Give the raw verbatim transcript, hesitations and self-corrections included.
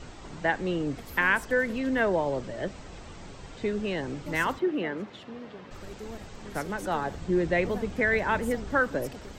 That means after you know all of this, to him, now to him, talking about God, who is able to carry out his purpose